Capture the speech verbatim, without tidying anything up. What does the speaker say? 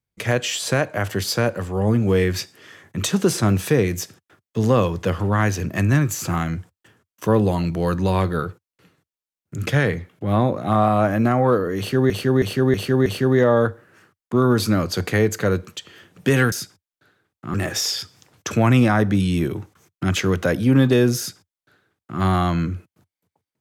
Catch set after set of rolling waves until the sun fades below the horizon, and then it's time for a longboard logger. Okay, well, uh, and now we're here. We here we here we here we here we are. Brewer's notes. Okay, it's got a bitterness, twenty I B U. Not sure what that unit is. Um,